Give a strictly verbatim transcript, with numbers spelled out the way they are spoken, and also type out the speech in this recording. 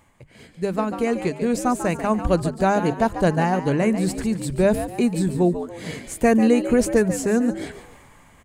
devant quelques deux cent cinquante producteurs et partenaires de l'industrie du bœuf et du veau. Stanley Christensen